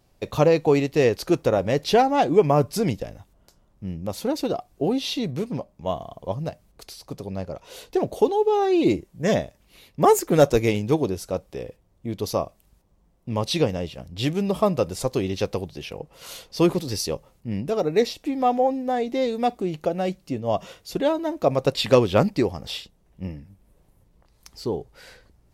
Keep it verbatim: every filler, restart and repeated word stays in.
カレー粉入れて作ったらめっちゃ甘い、うわまずみたいな、うん、まあそれはそれで美味しい部分はまあわかんない、作ったことないから。でもこの場合ね、まずくなった原因どこですかって言うとさ、間違いないじゃん。自分の判断で砂糖入れちゃったことでしょ。そういうことですよ。うん。だからレシピ守んないでうまくいかないっていうのは、それはなんかまた違うじゃんっていうお話。うん。そう。